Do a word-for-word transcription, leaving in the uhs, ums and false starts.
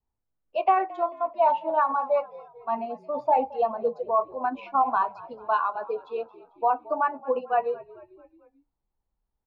এটার জন্য কি আসলে আমাদের মানে সোসাইটি, আমাদের যে বর্তমান সমাজ কিংবা আমাদের যে বর্তমান পরিবারের